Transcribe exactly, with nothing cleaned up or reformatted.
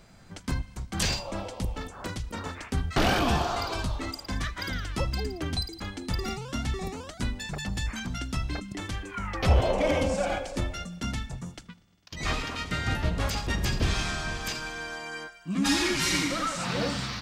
Luigi versus